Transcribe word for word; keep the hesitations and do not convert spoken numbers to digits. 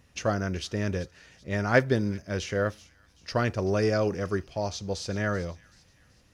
try and understand it. And I've been, as sheriff, trying to lay out every possible scenario.